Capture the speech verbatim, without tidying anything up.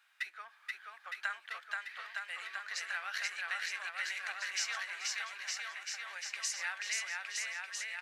Por tanto, por tanto, pedimos que se trabaje, se trabaje, se trabaje, se trabaje, pues que se hable, se hable, se hable.